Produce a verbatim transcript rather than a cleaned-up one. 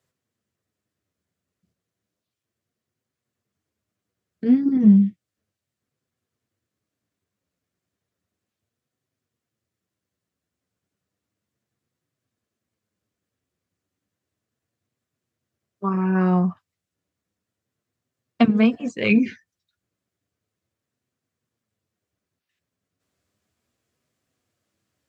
Ừm. Wow. Amazing.